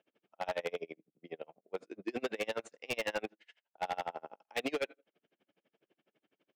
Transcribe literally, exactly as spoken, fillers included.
I, you know, was in the dance, and uh, I knew it